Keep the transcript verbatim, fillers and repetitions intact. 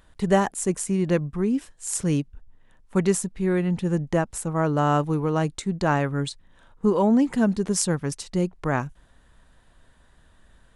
To that succeeded a brief sleep, for disappearing into the depths of our love, we were like two divers who only come to the surface to take breath.